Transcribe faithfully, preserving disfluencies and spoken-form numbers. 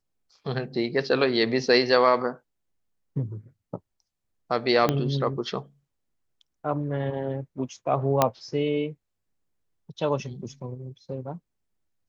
ठीक है, चलो ये भी सही जवाब है। अभी आप दूसरा हम्म, पूछो। अब मैं पूछता हूँ आपसे। अच्छा क्वेश्चन पूछता हूँ आपसे ना।